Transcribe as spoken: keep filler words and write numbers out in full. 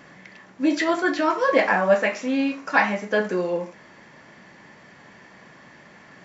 which was a drama that I was actually quite hesitant to